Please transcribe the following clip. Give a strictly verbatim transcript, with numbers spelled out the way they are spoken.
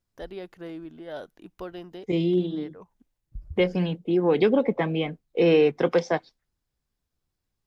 daría credibilidad y por ende Sí, dinero. definitivo. Yo creo que también eh, tropezar.